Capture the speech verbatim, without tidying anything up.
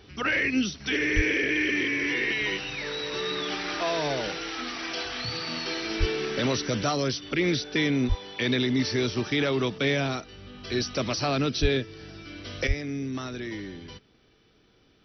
Springsteen. Oh. Hemos cantado Springsteen en el inicio de su gira europea esta pasada noche en Madrid.